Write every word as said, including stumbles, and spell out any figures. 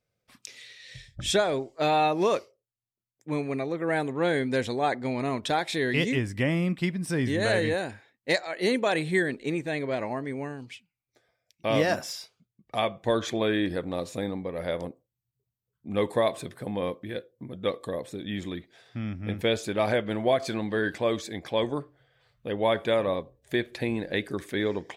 So, uh, look, when when I look around the room, there's a lot going on. Toxie, are it you? It is game keeping season, yeah, baby. Yeah, yeah. Anybody hearing anything about army worms? Um, yes. I personally have not seen them, but I haven't. No crops have come up yet. My duck crops that usually mm-hmm. infested. I have been watching them very close in clover. They wiped out a fifteen acre field of